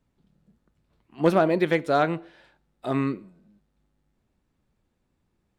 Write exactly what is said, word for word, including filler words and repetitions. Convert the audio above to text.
muss man im Endeffekt sagen, ähm,